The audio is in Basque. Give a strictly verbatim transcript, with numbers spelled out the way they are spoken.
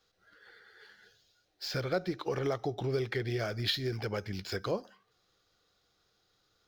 Zergatik horrelako krudelkeria disidente bat hiltzeko?